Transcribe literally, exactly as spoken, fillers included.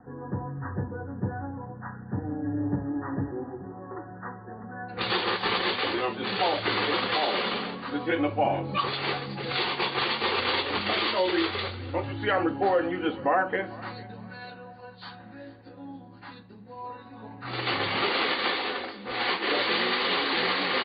I'm just pausing, hitting pause. Just hitting the pause. Hey, Toby, don't you see I'm recording you just barking?